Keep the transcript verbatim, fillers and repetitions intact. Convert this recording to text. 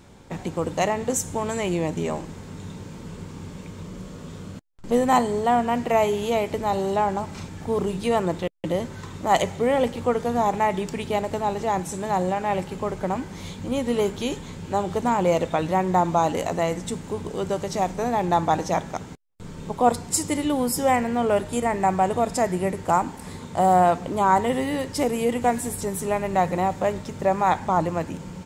തട്ടി കൊടുക്കുക. രണ്ട് സ്പൂണ് നെയ്യ് മതിയാവും. അപ്പോൾ ഇത് നല്ലവണ്ണം ഡ്രൈ ആയിട്ട് നല്ലവണ്ണം കുറുകി വന്നിട്ടുണ്ട്. എപ്പോഴും ഇളക്കി കൊടുക്കുക, കാരണം അടി പിടിക്കാനൊക്കെ നല്ല ചാൻസ് ഉണ്ട്. നല്ലോണം ഇളക്കി കൊടുക്കണം. ഇനി ഇതിലേക്ക് നമുക്ക് നാളികേരപ്പാൽ രണ്ടാം പാൽ, അതായത് ചുക്ക് ഇതൊക്കെ ചേർത്ത് രണ്ടാം പാൽ ചേർക്കാം. അപ്പോൾ കുറച്ച് ഇത്തിരി ലൂസ് വേണമെന്നുള്ളവർക്ക് ഈ രണ്ടാം പാൽ കുറച്ച് അധികം എടുക്കാം. ഞാനൊരു ചെറിയൊരു കൺസിസ്റ്റൻസിയിലാണ് ഉണ്ടാക്കുന്നത്, അപ്പോൾ എനിക്ക് ഇത്ര പാൽ മതി.